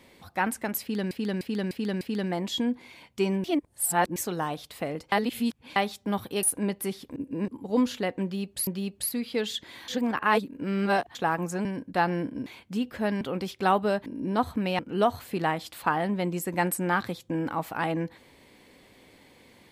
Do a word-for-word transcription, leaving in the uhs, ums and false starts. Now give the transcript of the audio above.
ganz, ganz viele, viele, viele, viele, viele Menschen, denen es halt nicht so leicht fällt. Ehrlich, wie vielleicht noch mit sich rumschleppen, die, die psychisch schlagen sind, dann die können, und ich glaube, noch mehr Loch vielleicht fallen, wenn diese ganzen Nachrichten auf einen